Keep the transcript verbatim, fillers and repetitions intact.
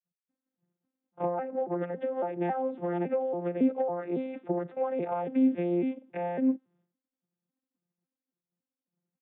Alright, what we're going to do right now is we're going to go over the R E four twenty I P V and